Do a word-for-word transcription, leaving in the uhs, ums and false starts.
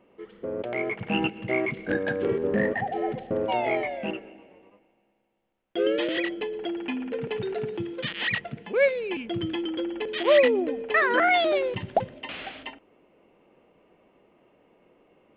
Whee! Woo!